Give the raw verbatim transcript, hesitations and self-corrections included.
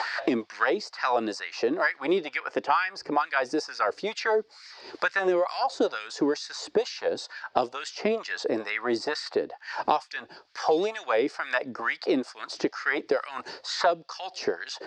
embraced Hellenization, right? We need to get with the times. Come on, guys, this is our future. But then there were also those who were suspicious of those changes, and they resisted, often pulling away from that Greek influence to create their own subcultures